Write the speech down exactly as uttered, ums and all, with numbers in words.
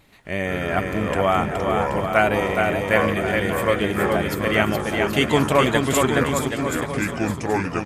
Eh, appunto a, a portare a termine delle frodi alimentari. Speriamo che i controlli da questo punto di vista